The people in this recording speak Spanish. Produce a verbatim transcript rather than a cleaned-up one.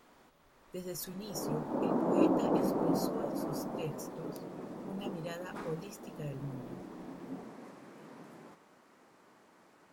Desde su inicio, el poeta expresó en sus textos una mirada holística del mundo.